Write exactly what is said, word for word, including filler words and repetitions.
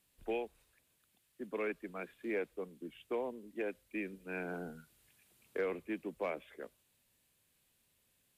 πω την προετοιμασία των πιστών για την ε, εορτή του Πάσχα.